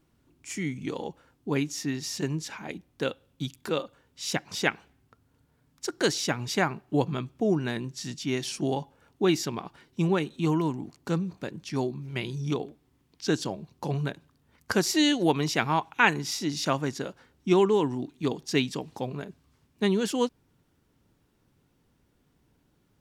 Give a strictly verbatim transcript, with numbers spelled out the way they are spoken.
具有维持身材的一个想象。这个想象我们不能直接说，为什么？因为优酪乳根本就没有这种功能。可是我们想要暗示消费者优酪乳有这一种功能，那你会说，